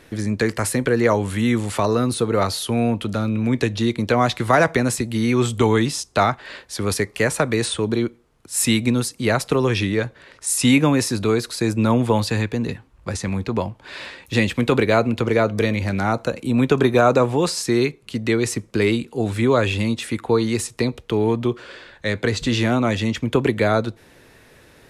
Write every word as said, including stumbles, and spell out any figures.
Então ele tá sempre ali ao vivo, falando sobre o assunto, dando muita dica. Então eu acho que vale a pena seguir os dois, tá? Se você quer saber sobre signos e astrologia, sigam esses dois que vocês não vão se arrepender. Vai ser muito bom. Gente, muito obrigado, muito obrigado, Breno e Renata. E muito obrigado a você que deu esse play, ouviu a gente, ficou aí esse tempo todo é, prestigiando a gente. Muito obrigado.